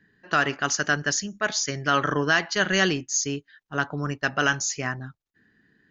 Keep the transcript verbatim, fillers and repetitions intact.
obligatori que el setanta-cinc per cent del rodatge es realitzi a la Comunitat Valenciana.